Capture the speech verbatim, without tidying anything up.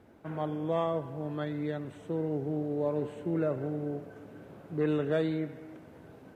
الله من ينصره ورسله بالغيب